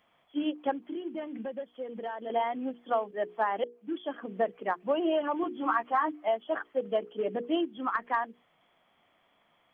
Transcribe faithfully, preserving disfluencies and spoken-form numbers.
چی کەمترین دەنگ بەدەستێنرا لەلایەن نووسرا و فارس دوو شەخص دەرکرا بۆیە هەموو جومعەکان شەخص دەرکرێ بە پێی جومعەکان